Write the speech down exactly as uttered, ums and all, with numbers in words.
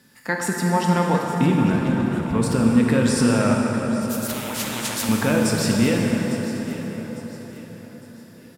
Как с этим можно работать? Именно, именно. Просто, мне кажется, смыкаются в себе.